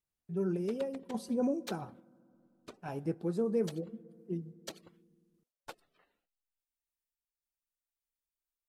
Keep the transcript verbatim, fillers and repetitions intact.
leia e consiga montar. Aí depois eu devolvo.